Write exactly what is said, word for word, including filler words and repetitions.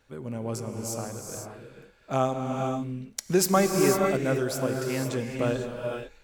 when I was on this side of it. Um, this might be another slight tangent, but